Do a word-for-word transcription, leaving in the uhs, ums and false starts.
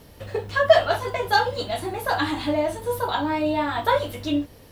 ถ้าเกิดว่าฉันเป็นเจ้าหญิงอะฉันไม่เสิร์ฟอาหารทะเลฉันจะเสิร์ฟอะไรอะเจ้าหญิงจะกิน